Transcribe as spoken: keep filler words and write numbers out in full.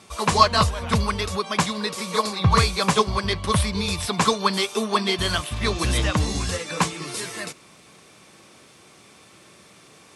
What up? Doing it with my unit, the only way I'm doing it. Pussy needs some gooing it, oohing it, and I'm spewing it.